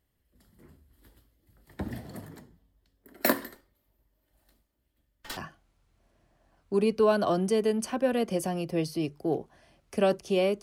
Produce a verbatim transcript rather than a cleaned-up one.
우리 또한 언제든 차별의 대상이 될 수 있고 그렇기에